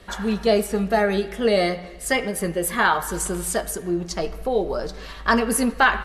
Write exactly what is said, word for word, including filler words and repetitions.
We gave some very clear statements in this House as to the steps that we would take forward, and it was in fact